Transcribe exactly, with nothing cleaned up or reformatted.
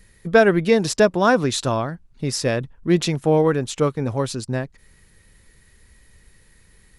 "You better begin to step lively, Star," he said, reaching forward and stroking the horse's neck.